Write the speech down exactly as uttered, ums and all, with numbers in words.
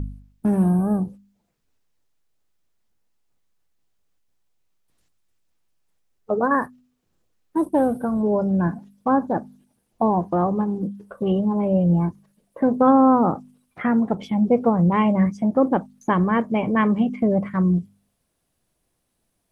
อืมแต่ว่าถ้าเธอกังวลน่ะว่าแบบออกแล้วมันเคว้งอะไรอย่างเงี้ยเธอก็ทำกับฉันไปก่อนได้นะฉันก็แบบสามารถแนะนำให้เธอทำ